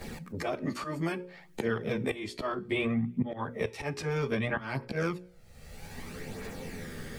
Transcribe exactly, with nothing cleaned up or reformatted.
gut improvement. They're, they start being more attentive and interactive.